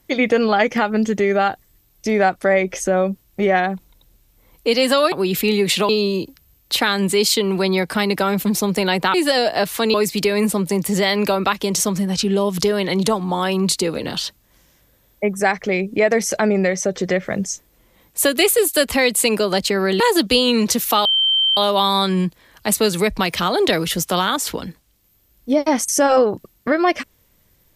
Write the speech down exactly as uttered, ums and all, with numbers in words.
really didn't like having to do that, do that break. So yeah. It is always where you feel you should only transition when you're kind of going from something like that. It's a, a funny always be doing something to then going back into something that you love doing and you don't mind doing it. Exactly. Yeah, there's, I mean, there's such a difference. So this is the third single that you're releasing. How has it been to follow on, I suppose, Rip My Calendar, which was the last one? Yeah, so Rip My